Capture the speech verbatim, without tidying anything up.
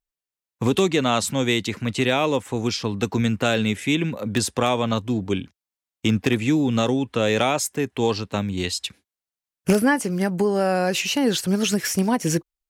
В итоге на основе этих материалов вышел документальный фильм «Без права на дубль». Интервью Наруто и Расты тоже там есть. Вы знаете, у меня было ощущение, что мне нужно их снимать и записывать